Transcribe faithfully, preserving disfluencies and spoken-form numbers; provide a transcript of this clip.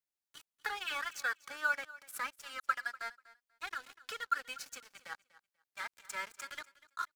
ഇത്രയേറെ ശ്രദ്ധയോടെ ഡിസൈൻ ചെയ്യപ്പെടുമെന്ന് ഞാൻ ഒരിക്കലും പ്രതീക്ഷിച്ചിരുന്നില്ല. ഞാൻ വിചാരിച്ചതിലും